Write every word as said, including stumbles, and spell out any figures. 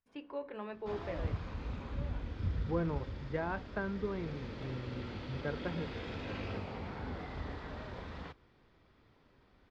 que no me puedo perder. Bueno, ya estando en, en, en Cartagena,